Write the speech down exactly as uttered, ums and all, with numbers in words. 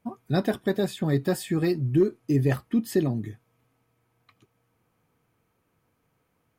L'interprétation est assurée de et vers toutes ces langues.